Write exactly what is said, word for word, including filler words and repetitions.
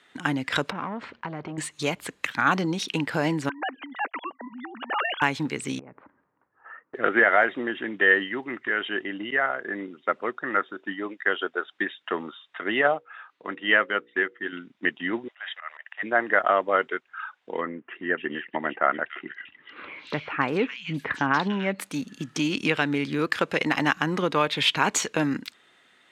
eine Krippe auf, allerdings jetzt gerade nicht in Köln, sondern erreichen wir Sie jetzt? Ja, Sie erreichen mich in der Jugendkirche Elia in Saarbrücken. Das ist die Jugendkirche des Bistums Trier. Und hier wird sehr viel mit Jugendlichen und mit Kindern gearbeitet. Und hier bin ich momentan aktiv. Das heißt, Sie tragen jetzt die Idee Ihrer Milieukrippe in eine andere deutsche Stadt. Ähm,